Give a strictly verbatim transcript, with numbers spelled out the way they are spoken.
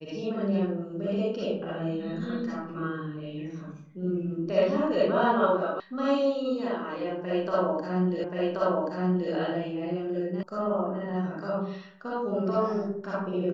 ที่มันยังไม่ได้เก็บอะไรอืนะคะกลับมมาอะไรอย่างเงี้ยค่ะอืมแต่ถ้าเกิดว่าเราแบบว่าไม่อ่ายังไปต่อกันหรือไปต่อกันหรืออะไรอย่างเงี้ยยังเดินหน้าก็นั่นแหละค่ะก็ก็คงต้องกลับไปอยู่